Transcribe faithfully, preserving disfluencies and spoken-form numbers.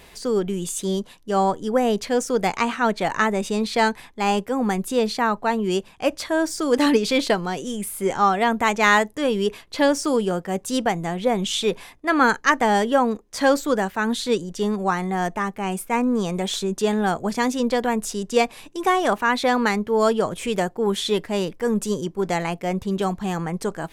速旅行，有一位车速的爱好者阿德先生来跟我们介绍关于诶车速到底是什么意思哦，让大家对于车速有个基本的认识。那么阿德用车速的方式已经玩了大概三年的时间了，我相信这段期间应该有发生蛮多有趣的故事，可以更进一步的来跟听众朋友们做个